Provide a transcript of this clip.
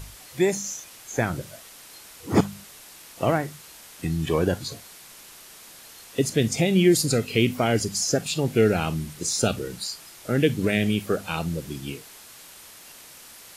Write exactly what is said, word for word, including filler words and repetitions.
this sound effect. Alright, enjoy the episode. It's been ten years since Arcade Fire's exceptional third album, The Suburbs, earned a Grammy for Album of the Year.